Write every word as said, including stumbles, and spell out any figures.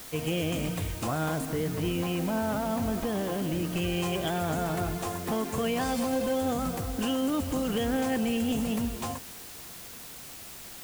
गे मास जीवी माम जली के आ ओकोया मदो रूप रानी